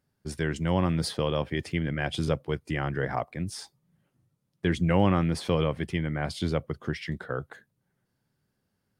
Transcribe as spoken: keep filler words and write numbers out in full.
there's no one on this Philadelphia team that matches up with DeAndre Hopkins. There's no one on this Philadelphia team that matches up with Christian Kirk.